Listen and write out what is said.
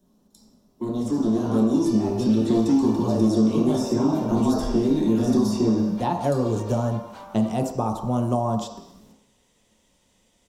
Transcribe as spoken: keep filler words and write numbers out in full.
Au niveau de l'urbanisme, cette localité compose des zones commerciales, industrielles et résidentielles. That era was done and Xbox One launched